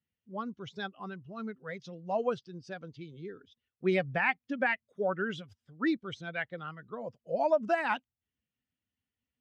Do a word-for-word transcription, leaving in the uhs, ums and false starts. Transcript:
one percent unemployment rates, the lowest in seventeen years. We have back-to-back quarters of three percent economic growth. All of that